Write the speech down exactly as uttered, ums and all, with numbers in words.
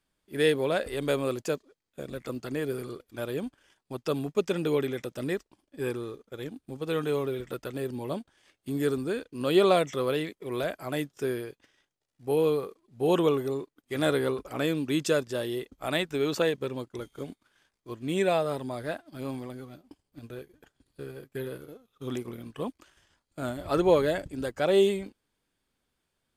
இதே போல் எண்பது ஐம்பது லிட்டர் லிட்டர் தண்ணீர் இதில் நிறையும். மொத்தம் முப்பத்தி ரெண்டு கோடி லிட்டர் தண்ணீர் இதில் நிறையும். முப்பத்தி ரெண்டு கோடி லிட்டர் தண்ணீர் மூலம் இங்கிருந்து நொய்யலாற்று வரை உள்ள அனைத்து போ போர்வெல்கள் கிணறுகள் அனைத்தும் ரீசார்ஜ் ஆகி அனைத்து விவசாய பெருமக்களுக்கும் ஒரு நீர் ஆதாரமாக மிகவும் விளங்கும் என்று சொல்லிக் கொள்கின்றோம். அதுபோக இந்த கரை